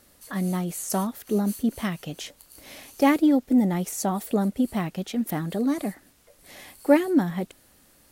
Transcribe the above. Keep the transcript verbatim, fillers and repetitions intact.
A nice, soft, lumpy package. Daddy opened the nice, soft, lumpy package and found a letter. Grandma had